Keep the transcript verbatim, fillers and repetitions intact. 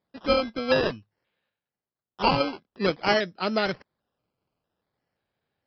Chance to win. I look. I I'm not a